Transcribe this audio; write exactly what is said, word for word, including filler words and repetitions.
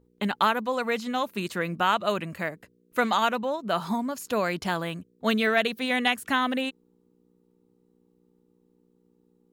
an Audible original featuring Bob Odenkirk. From Audible, the home of storytelling. When you're ready for your next comedy,